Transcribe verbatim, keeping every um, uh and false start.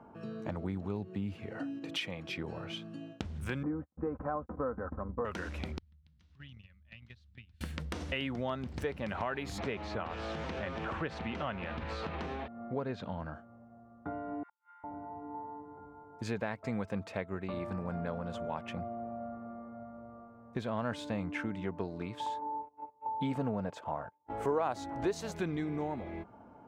and we will be here to change yours. The new steakhouse burger from Burger King. Premium Angus beef. A one thick and hearty steak sauce and crispy onions. What is honor? Is it acting with integrity even when no one is watching? Is honor staying true to your beliefs, even when it's hard? For us, this is the new normal.